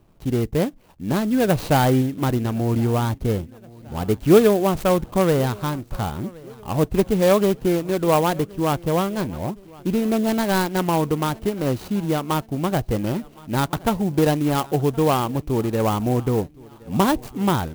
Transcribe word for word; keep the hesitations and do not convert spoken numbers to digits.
Tirete na nyuega cai marĩ na mũriũ wake. Mwandĩki ũyũ wa South Korea Han Kang ahotire kĩheo gĩkĩ nĩ ũndũ wa wandĩki wake wa ng'ano iria imenyanaga na maũndũ ma kĩmeciria ma kuuma gatene na akahumbĩrania ũhũthũ wa mũtũrĩre wa mũndũ. March Mal